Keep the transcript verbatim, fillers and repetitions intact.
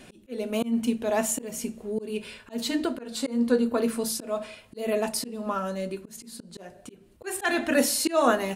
elementi per essere sicuri al cento per cento di quali fossero le relazioni umane di questi soggetti. Questa repressione